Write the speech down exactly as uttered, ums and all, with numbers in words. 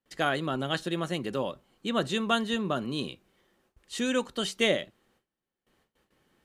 しか今流しておりませんけど、今順番順番に収録として